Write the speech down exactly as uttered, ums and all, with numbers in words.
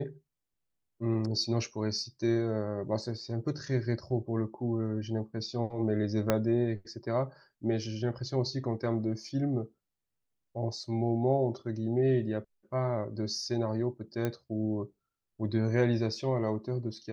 Mmh, sinon je pourrais citer, heu, bah, c'est c'est un peu très rétro pour le coup, heu, j'ai l'impression, mais Les Évadés et cetera. Mais j'ai j'ai l'impression aussi qu'en termes de film, en ce moment, entre guillemets, il y a pas de scénario peut-être ou ou de réalisation à la hauteur de ce qu'il